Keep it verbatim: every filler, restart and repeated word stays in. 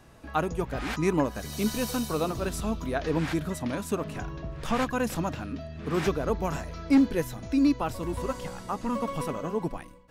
आरोग्यकारी निर्मलकारी impression प्रदान करे सहक्रिया एवं दीर्घ समय सुरक्षा थरकरे समाधान रोजगार बढ़ाए इंप्रेशन तीन पार्श्व सुरक्षा आपणक फसलर रोग पाई।